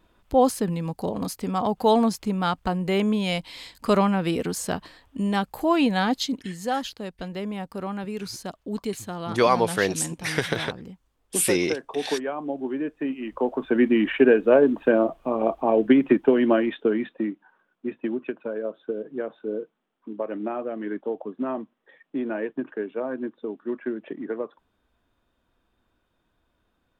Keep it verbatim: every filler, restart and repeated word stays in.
posebnim okolnostima, okolnostima pandemije koronavirusa. Na koji način i zašto je pandemija koronavirusa utjecala Yo na naše friends. mentalno zdravlje? Slušajte, koliko ja mogu vidjeti i koliko se vidi šire zajednice, a, a u biti to ima isto isti, isti utjecaj. Ja se, ja se barem nadam ili toliko znam i na etničke zajednice, uključujući i Hrvatsku.